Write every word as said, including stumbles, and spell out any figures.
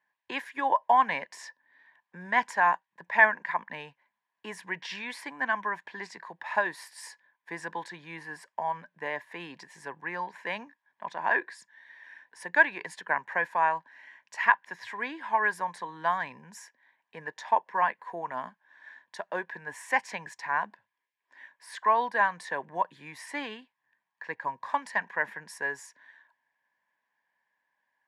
If you're on it, Meta, the parent company, is reducing the number of political posts visible to users on their feed. This is a real thing, not a hoax. So go to your Instagram profile, tap the three horizontal lines in the top right corner to open the Settings tab, scroll down to What You See, click on Content Preferences,